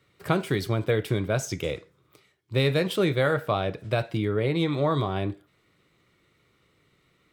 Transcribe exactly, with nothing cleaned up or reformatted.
countries went there to investigate. They eventually verified that the uranium ore mine